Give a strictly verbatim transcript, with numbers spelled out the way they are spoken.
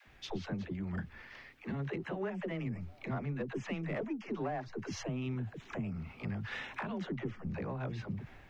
sense of humor. You know, they, they'll laugh at anything. You know, I mean, at the same thing. Every kid laughs at the same thing, you know. Adults are different. They all have some